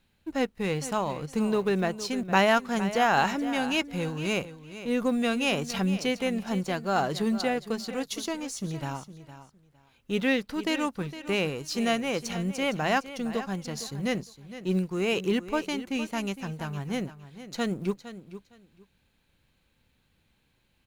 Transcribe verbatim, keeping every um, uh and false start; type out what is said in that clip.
발표에서 등록을 마친 마약 환자 한 명의 배후에 일곱 명의 잠재된 환자가 존재할 것으로 추정했습니다. 이를 토대로 볼 때 지난해 잠재 마약 중독 환자 수는 인구의 일 퍼센트 이상에 상당하는 천육백